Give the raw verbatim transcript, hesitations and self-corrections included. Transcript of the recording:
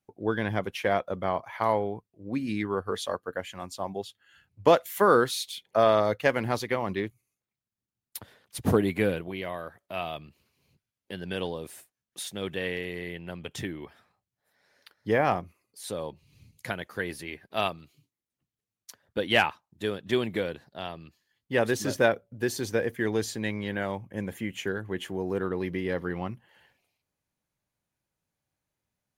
we're going to have a chat about how we rehearse our percussion ensembles. But first, uh, Kevin, how's it going, dude? It's pretty good. We are um, in the middle of snow day number two. Yeah. So kind of crazy. Um, but yeah, doing doing good. Um, yeah, this is that. This is that. If you're listening, you know, in the future, which will literally be everyone.